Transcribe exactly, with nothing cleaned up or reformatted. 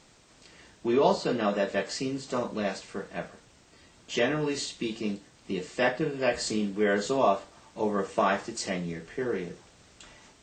We also know that vaccines don't last forever. Generally speaking, the effect of the vaccine wears off over a five to ten year period.